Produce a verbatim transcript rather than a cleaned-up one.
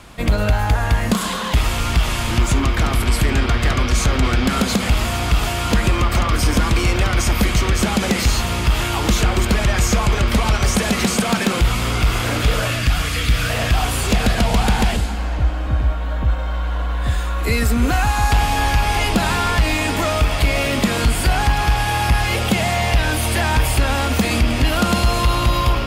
Losing my confidence, feeling like I don't deserve no acknowledgement. Breaking my promises, I'm being honest, our future is ominous. I wish I was better at solving a problem instead of just starting them. Is my mind broken? 'Cause I can't start something new.